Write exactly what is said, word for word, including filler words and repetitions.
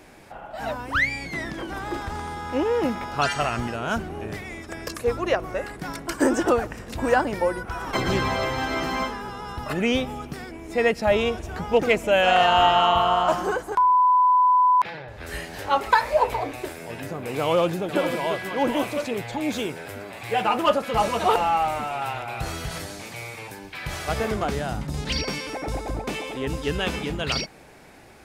음. 다 잘 압니다. 네. 개구리 안 돼? 저 고양이 머리. 우리 세대 차이 극복했어요. 아파요. 어디서 내가 어, 어디서 저 어, 이거 이거 특징 청시. 야 나도 맞췄어 나도 맞췄어. 아. 맞다는 말이야. 옛, 옛날 옛날 남.